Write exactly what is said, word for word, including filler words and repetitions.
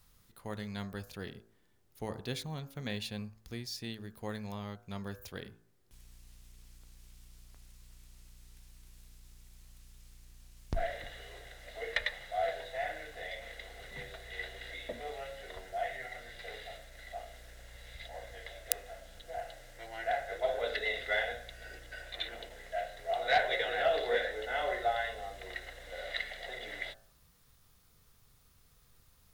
Recording number three. For additional information, please see recording log number three.